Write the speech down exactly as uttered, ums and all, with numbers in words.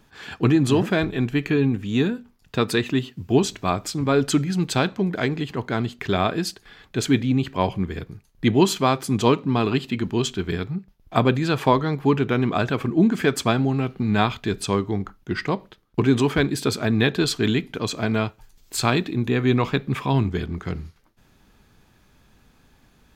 Und insofern mhm. entwickeln wir tatsächlich Brustwarzen, weil zu diesem Zeitpunkt eigentlich noch gar nicht klar ist, dass wir die nicht brauchen werden. Die Brustwarzen sollten mal richtige Brüste werden, aber dieser Vorgang wurde dann im Alter von ungefähr zwei Monaten nach der Zeugung gestoppt. Und insofern ist das ein nettes Relikt aus einer Zeit, in der wir noch hätten Frauen werden können.